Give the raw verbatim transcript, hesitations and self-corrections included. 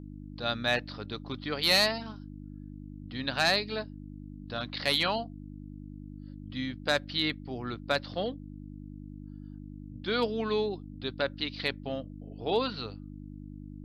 d'un maître de couturière, d'une règle, d'un crayon, du papier pour le patron, deux rouleaux de papier crépon rose,